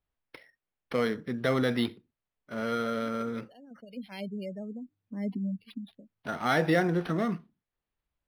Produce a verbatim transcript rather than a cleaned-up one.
طيب الدولة دي آه... اسألها صريح عادي، هي دولة عادي مفيش مشكلة. عادي يعني، ده تمام.